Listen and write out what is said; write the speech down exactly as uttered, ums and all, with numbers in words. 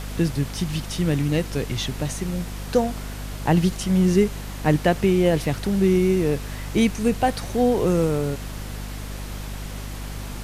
espèce de petite victime à lunettes, et je passais mon temps à le victimiser, à le taper, à le faire tomber, euh, et il pouvait pas trop... Euh,